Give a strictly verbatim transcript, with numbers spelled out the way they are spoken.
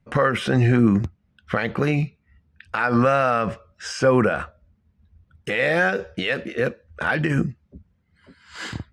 person who, frankly, I love soda. Yeah, yep, yep, I do.